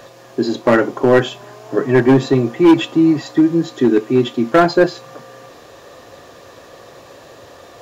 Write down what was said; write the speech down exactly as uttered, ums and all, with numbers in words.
This is part of a course for introducing PhD students to the PhD process.